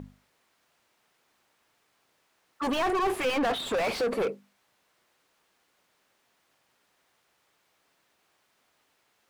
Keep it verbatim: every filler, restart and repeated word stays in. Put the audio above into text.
তুমি আর তোমার ফ্রেন্ড আসছো একসাথে।